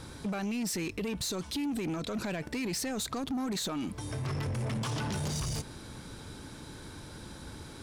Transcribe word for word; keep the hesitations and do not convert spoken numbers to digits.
Μπανίζει ρυψοκίνδυνο, τον χαρακτήρισε ο Σκοτ Μόρισον.